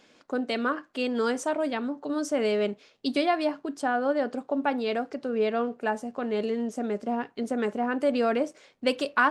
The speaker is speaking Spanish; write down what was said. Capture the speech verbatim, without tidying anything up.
con temas que no desarrollamos como se deben. Y yo ya había escuchado de otros compañeros que tuvieron clases con él en semestres, en semestres anteriores, de que